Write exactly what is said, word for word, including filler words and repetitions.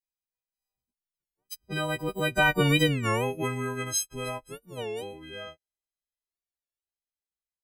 You know, like, like back when we didn't know when we were gonna split up. Oh, yeah.